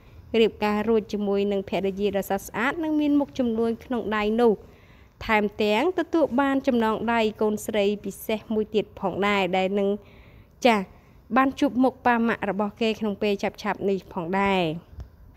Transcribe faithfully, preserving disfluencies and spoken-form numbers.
រៀបការរួចជាមួយនឹងភរិយាដ៏ស្អាតនិងមានមុខចំនួនក្នុងដៃនោះថែមទាំងទទួលបានចំណងដៃកូនស្រីពិសេសមួយទៀតផងដែរដែលនឹងចាបានជួបមុខប៉ាម៉ាក់របស់គេក្នុងពេលឆាប់ៗនេះផងដែរ